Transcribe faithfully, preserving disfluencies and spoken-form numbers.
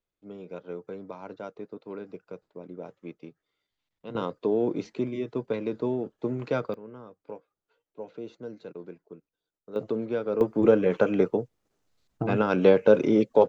में ही कर रहे हो, कहीं बाहर जाते तो थोड़े दिक्कत वाली बात भी थी, है ना। तो इसके लिए तो पहले तो तुम क्या करो ना, प्रो, प्रोफेशनल चलो बिल्कुल। मतलब तुम क्या करो, पूरा लेटर लिखो, है हाँ ना। लेटर एक कॉपी